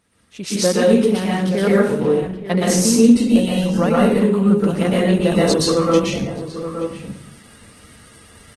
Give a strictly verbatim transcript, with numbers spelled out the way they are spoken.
She studied the can carefully, and it seemed to be aimed right at a group of the enemy that was approaching.